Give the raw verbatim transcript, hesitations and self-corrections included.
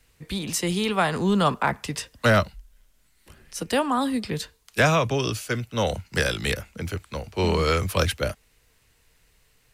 bil til hele vejen udenom-agtigt. Ja. Så det var meget hyggeligt. Jeg har boet femten år, mere eller mere end femten år, på øh, Frederiksberg.